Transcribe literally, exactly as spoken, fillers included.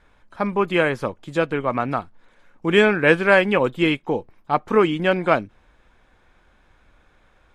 캄보디아에서 기자들과 만나 우리는 레드라인이 어디에 있고 앞으로 이 년간